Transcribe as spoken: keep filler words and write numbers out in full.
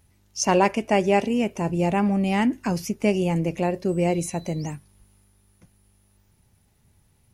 Salaketa jarri eta biharamunean auzitegian deklaratu behar izaten da.